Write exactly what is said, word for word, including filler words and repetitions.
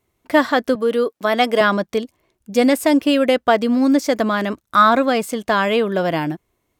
ഖഹതുബുരു വനഗ്രാമത്തിൽ ജനസംഖ്യയുടെ പതിമൂന്ന് ശതമാനം ആറു വയസ്സിൽ താഴെയുള്ളവരാണ്.